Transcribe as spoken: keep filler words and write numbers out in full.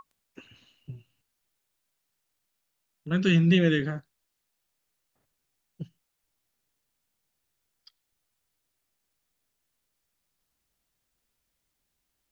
मैं तो हिंदी में देखा।